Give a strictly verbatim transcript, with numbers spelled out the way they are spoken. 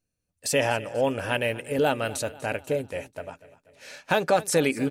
Sehän on hänen elämänsä tärkein tehtävä. Hän katseli